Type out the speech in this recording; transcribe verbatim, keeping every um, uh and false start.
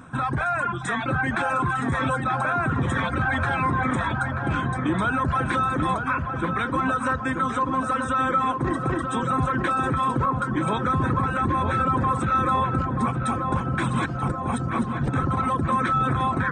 Siempre pitero, dímelo otra vez. Siempre pitero, dímelo parcero. Siempre con la sed y no somos salseros. Susan soltero y fócame con la papera pasero. Con los toreros.